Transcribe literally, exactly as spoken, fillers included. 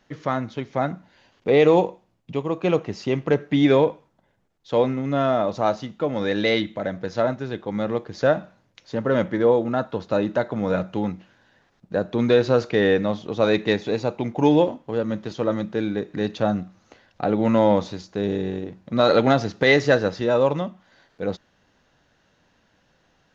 fan, soy fan, pero yo creo que lo que siempre pido son una, o sea, así como de ley, para empezar antes de comer lo que sea, siempre me pido una tostadita como de atún, de atún de esas que no, o sea, de que es, es atún crudo, obviamente solamente le, le echan algunos, este, una- algunas especias y así de adorno, pero